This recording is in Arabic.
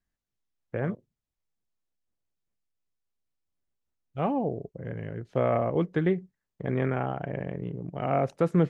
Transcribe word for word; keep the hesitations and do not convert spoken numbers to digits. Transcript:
فاهم. اه يعني فقلت ليه، يعني انا يعني استثمر